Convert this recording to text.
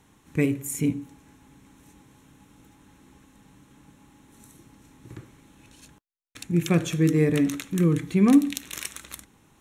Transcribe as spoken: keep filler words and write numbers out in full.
pezzi. Vi faccio vedere l'ultimo.